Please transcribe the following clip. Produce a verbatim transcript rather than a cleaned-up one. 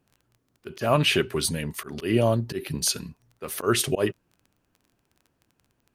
The township was named for Leon Dickinson, the first white